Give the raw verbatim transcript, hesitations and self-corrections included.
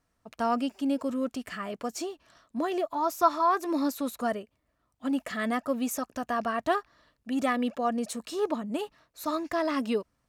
हप्ताअघि किनेको रोटी खाएपछि मैले असहज महसुस गरेँ अनि खानाको विषाक्तताबाट बिरामी पर्नेछु कि भन्ने शङ्का लाग्यो।